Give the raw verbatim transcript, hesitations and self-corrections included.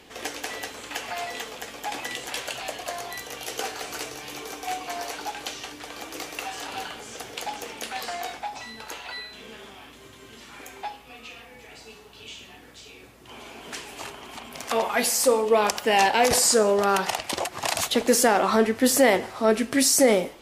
Oh, I so rock that. I so rock. Check this out, one hundred percent, one hundred percent.